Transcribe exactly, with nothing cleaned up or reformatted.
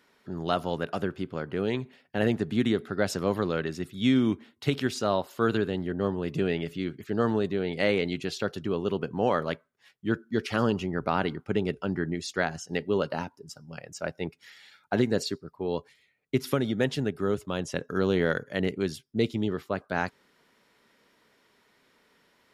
level that other people are doing. And I think the beauty of progressive overload is if you take yourself further than you're normally doing, if you if you're normally doing A and you just start to do a little bit more, like you're you're challenging your body, you're putting it under new stress, and it will adapt in some way. And so I think I think that's super cool. It's funny, you mentioned the growth mindset earlier, and it was making me reflect back.